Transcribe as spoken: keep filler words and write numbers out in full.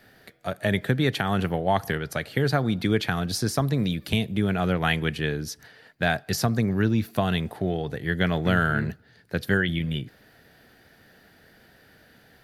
uh, and it could be a challenge of a walkthrough. But it's like, here's how we do a challenge. This is something that you can't do in other languages. That is something really fun and cool that you're going to learn. Mm-hmm. That's very unique.